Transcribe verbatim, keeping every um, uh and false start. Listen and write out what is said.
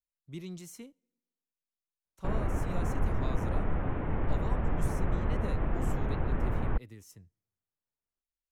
Birincisi, ta siyaseti hazıra, avam-ı müslimine de bu suretle tefhim edilsin.